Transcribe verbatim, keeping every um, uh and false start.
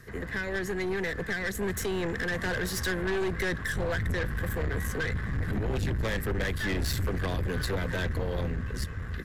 The power's in the unit, the power's in the team, and I thought it was just a really good collective performance tonight. And what was your plan for Meg Hughes from Providence, who had that goal on his